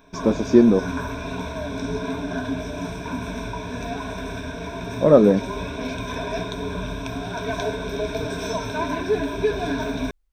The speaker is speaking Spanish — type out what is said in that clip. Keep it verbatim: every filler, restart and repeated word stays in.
¿Qué estás haciendo? Órale.